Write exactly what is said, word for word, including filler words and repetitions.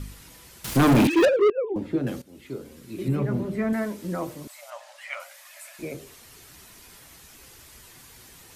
No, mi funcionan, funcionan. Y, y si, si no, no funcionan, no funcionan. Bien.